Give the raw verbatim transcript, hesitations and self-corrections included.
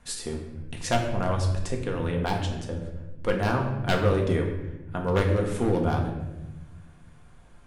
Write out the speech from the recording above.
used to, except when I was particularly imaginative, but now I really do. I'm a regular fool about it.